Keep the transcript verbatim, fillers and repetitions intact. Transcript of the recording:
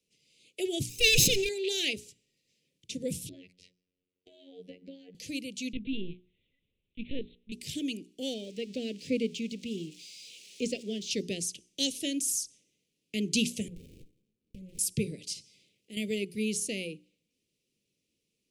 It will fashion your life to reflect all that God created you to be. Because becoming all that God created you to be is at once your best offense and defense in the spirit. And everybody agrees, say,